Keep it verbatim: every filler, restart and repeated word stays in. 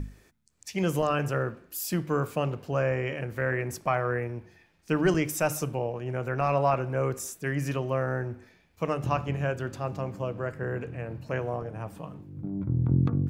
Tina's lines are super fun to play and very inspiring. They're really accessible. You know, they're not a lot of notes. They're easy to learn. Put on Talking Heads or Tom Tom Club record and play along and have fun.